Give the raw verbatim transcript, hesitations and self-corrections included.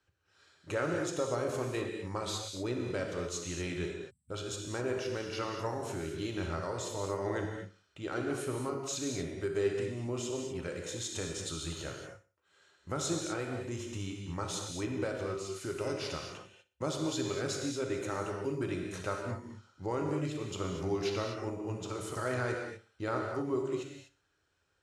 Gerne ist dabei von den Must-Win-Battles die Rede. Das ist Management-Jargon für jene Herausforderungen, die eine Firma zwingend bewältigen muss, um ihre Existenz zu sichern. Was sind eigentlich die Must-Win-Battles für Deutschland? Was muss im Rest dieser Dekade unbedingt klappen? Wollen wir nicht unseren Wohlstand und unsere Freiheit, ja womöglich